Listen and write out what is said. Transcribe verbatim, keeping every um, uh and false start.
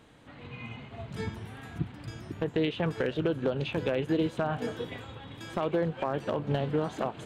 Ito yung syempre, sulod-lo na siya guys. Dito sa southern part of Negros Occidental.